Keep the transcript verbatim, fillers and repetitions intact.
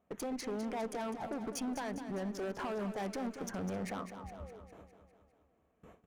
我坚持应该将互不侵犯原则套用在政府层面上。